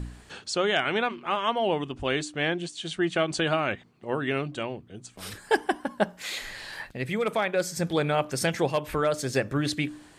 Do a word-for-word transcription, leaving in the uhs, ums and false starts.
So yeah, I mean, I'm I'm all over the place, man. Just just reach out and say hi, or you know, don't. It's fine. And if you want to find us, simple enough. The central hub for us is at brew speak